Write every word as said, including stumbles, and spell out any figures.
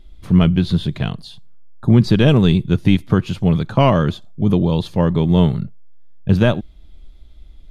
from my business accounts. Coincidentally, the thief purchased one of the cars with a Wells Fargo loan. As that